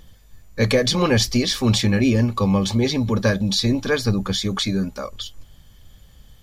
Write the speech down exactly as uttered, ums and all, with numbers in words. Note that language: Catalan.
Aquests monestirs funcionarien com els més importants centres d'educació occidentals.